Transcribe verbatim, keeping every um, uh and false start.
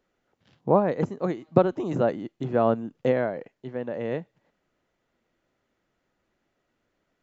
why as in okay but the thing is like if you're on air right if you're in the air